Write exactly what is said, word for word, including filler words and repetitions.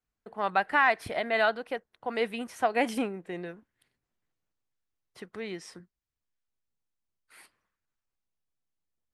com abacate é melhor do que comer vinte salgadinhos, entendeu? Tipo isso.